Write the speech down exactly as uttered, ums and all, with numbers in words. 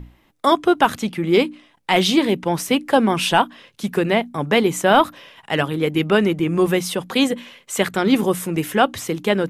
Un peu particulier, agir et penser comme un chat qui connaît un bel essor. Alors il y a des bonnes et des mauvaises surprises. Certains livres font des flops, c'est le cas notamment